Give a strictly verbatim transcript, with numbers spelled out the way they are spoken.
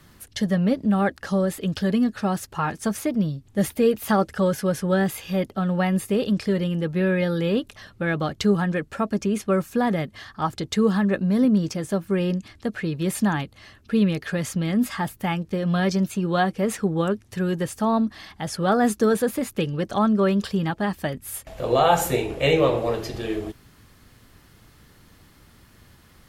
to the mid-north coast, including across parts of Sydney. The state's south coast was worst hit on Wednesday, including in the Burial Lake, where about two hundred properties were flooded after two hundred millimetres of rain the previous night. Premier Chris Minns has thanked the emergency workers who worked through the storm, as well as those assisting with ongoing cleanup efforts. The last thing anyone wanted to do